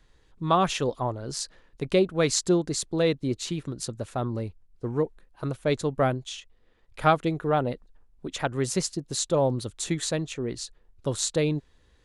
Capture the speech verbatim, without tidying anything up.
Marshal honours, the gateway still displayed the achievements of the family, the rook and the fatal branch, carved in granite, which had resisted the storms of two centuries, though stained